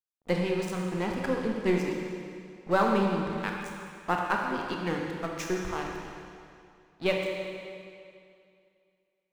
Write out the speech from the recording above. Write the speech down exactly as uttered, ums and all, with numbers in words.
that he was some fanatical enthusiast, well-meaning perhaps, but utterly ignorant of true piety. Yet